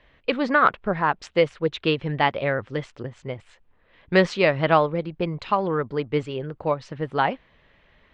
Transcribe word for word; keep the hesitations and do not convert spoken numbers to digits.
It was not, perhaps, this which gave him that air of listlessness. Monsieur had already been tolerably busy in the course of his life.